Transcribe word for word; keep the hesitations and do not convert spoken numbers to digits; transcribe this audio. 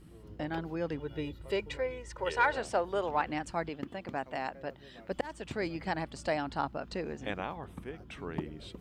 and unwieldy would be fig trees. Of course, yeah. ours are so little right now, it's hard to even think about that. But but that's a tree you kind of have to stay on top of, too, isn't it? And our fig trees